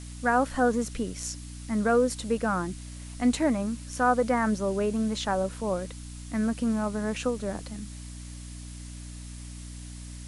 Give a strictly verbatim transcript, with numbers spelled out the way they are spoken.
Ralph held his peace, and rose to be gone, and turning, saw the damsel wading the shallow ford, and looking over her shoulder at him.